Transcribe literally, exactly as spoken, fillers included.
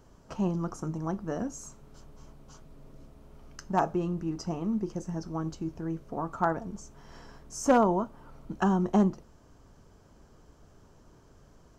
Cane looks something like this. That being butane, because it has one, two, three, four carbons. So, um, and